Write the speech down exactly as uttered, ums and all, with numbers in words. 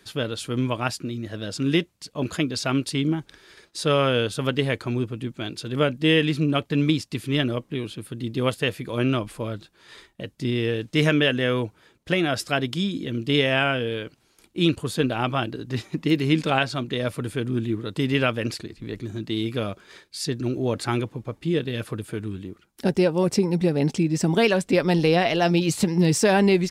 svært at svømme, hvor resten egentlig havde været sådan lidt omkring det samme tema, så, så var det her kommet ud på dybvand. Så det var det er ligesom nok den mest definerende oplevelse, fordi det var også der, jeg fik øjnene op for, at, at det, det her med at lave planer og strategi, jamen det er øh, en procent af arbejdet. Det, det, det hele drejer sig om, det er at få det ført ud i livet, og det er det, der er vanskeligt i virkeligheden. Det er ikke at sætte nogle ord og tanker på papir, det er at få det ført ud i livet. Og der, hvor tingene bliver vanskelige, det er som regel også der, man lærer allermest. Søren, vi